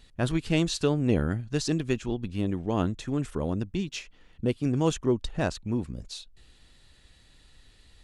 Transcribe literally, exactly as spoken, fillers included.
As we came still nearer, this individual began to run to and fro on the beach, making the most grotesque movements.